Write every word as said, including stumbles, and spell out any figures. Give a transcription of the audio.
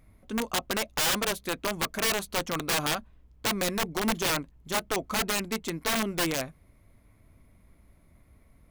ਨੂੰ ਆਪਣੇ ਆਮ ਰਸਤੇ ਤੋਂ ਵੱਖਰਾ ਰਸਤਾ ਚੁਣਦਾ ਹਾਂ ਤਾਂ ਮੈਨੂੰ ਗੁੰਮ ਜਾਣ ਜਾਂ ਧੋਖਾ ਦੇਣ ਦੀ ਚਿੰਤਾ ਹੁੰਦੀ ਹੈ।